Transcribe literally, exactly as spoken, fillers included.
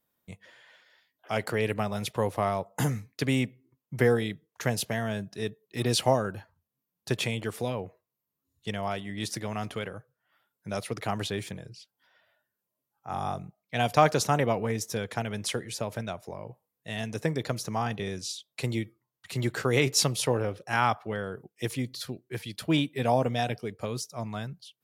I created my Lens profile. To be very transparent, it it is hard to change your flow. You know, I, you're used to going on Twitter, and that's where the conversation is. Um, and I've talked to Stani about ways to kind of insert yourself in that flow. And the thing that comes to mind is, can you can you create some sort of app where if you t- if you tweet, it automatically posts on Lens?